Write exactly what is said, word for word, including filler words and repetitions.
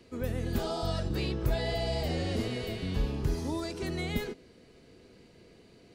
Lord, we pray.